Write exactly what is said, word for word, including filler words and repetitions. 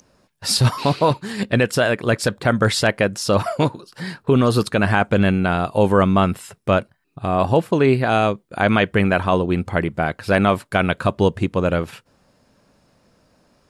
So, and it's like, like September second. So who knows what's going to happen in uh, over a month. But uh, hopefully uh, I might bring that Halloween party back, because I know I've gotten a couple of people that have